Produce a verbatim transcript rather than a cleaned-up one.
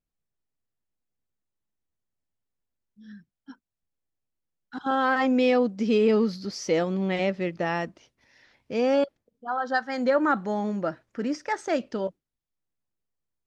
Ai, meu Deus do céu, não é verdade. É, ela já vendeu uma bomba, por isso que aceitou.